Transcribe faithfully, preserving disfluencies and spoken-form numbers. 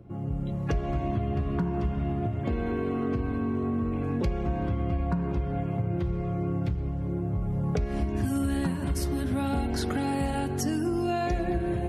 Who else would rocks cry out to her?